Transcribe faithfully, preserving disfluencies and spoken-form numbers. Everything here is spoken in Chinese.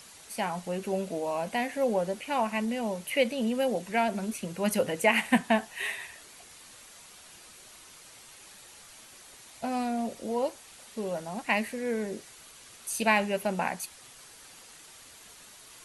想回中国，但是我的票还没有确定，因为我不知道能请多久的假。嗯，我可能还是七八月份吧，